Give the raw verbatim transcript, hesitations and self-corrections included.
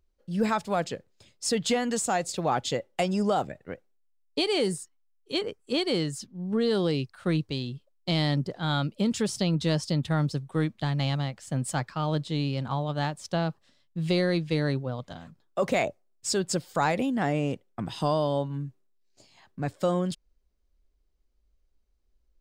You have to watch it. So Jen decides to watch it, and you love it. Right? It is. It it is really creepy and um, interesting, just in terms of group dynamics and psychology and all of that stuff. Very, very well done. Okay, so it's a Friday night. I'm home. My phone's